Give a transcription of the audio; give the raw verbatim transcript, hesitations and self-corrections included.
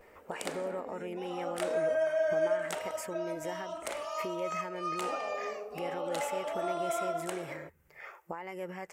وحجارة أريمية ولؤلؤ، ومعها كأس من ذهب في يدها مملوء جراسات ونجاسات زنيها، وعلى جبهتها